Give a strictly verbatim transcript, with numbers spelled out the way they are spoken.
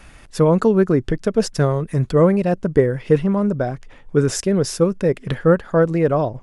So Uncle Wiggily picked up a stone and throwing it at the bear hit him on the back, where the skin was so thick it hurt hardly at all.